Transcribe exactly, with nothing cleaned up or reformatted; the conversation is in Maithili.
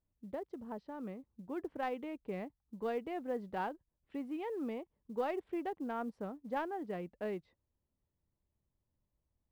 डच भाषामे गुड फ्राइडेकेँ गोएडे वृजडाग, फ्रीजियनमे गोएडफ्रीडक नामसँ जानल जाइत अछि।